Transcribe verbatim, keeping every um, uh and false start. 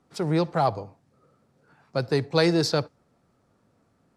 It's a real problem. But they play this up